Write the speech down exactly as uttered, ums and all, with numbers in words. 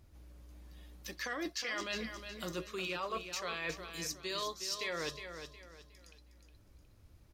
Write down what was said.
The current chairman of the Puyallup tribe is Bill Sterud.